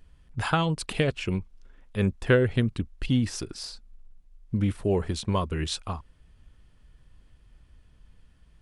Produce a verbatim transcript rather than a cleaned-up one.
The hounds catch him and tear him to pieces before his mother is up.